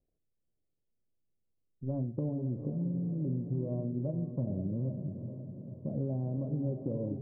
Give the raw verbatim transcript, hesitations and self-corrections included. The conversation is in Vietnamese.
Vâng, tôi thì cũng bình thường, vẫn khỏe. Gọi là mọi người kiểu